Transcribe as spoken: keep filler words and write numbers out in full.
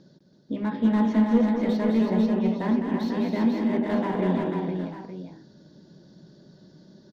Imaginatzen dut esaldi guztietan hasieran letra larria.